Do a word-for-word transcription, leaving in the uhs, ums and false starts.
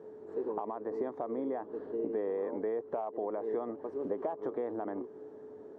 a más de cien familias de, de esta población de Cacho, que es lamentable.